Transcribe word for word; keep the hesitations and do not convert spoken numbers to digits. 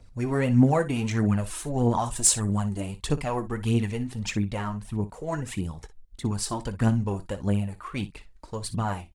We were in more danger when a fool officer one day took our brigade of infantry down through a cornfield to assault a gunboat that lay in a creek close by.